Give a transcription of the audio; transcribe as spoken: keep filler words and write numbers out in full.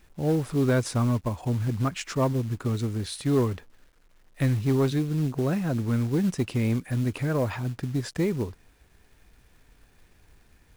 All through that summer Pahom had much trouble because of the steward, and he was even glad when winter came and the cattle had to be stabled.